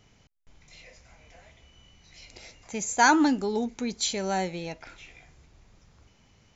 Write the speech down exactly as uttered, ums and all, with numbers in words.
ты самый глупый человек